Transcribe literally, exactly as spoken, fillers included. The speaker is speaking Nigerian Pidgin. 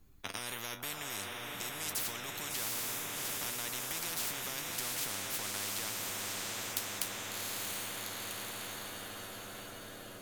and River Benue dey meet for Lokoja and na the biggest river junction for Naija.